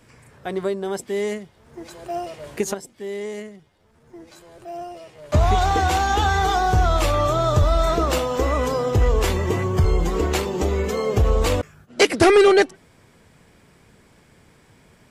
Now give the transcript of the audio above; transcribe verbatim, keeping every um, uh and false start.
अनि बहिनी नमस्ते के छ नमस्ते एकदम इन्होंने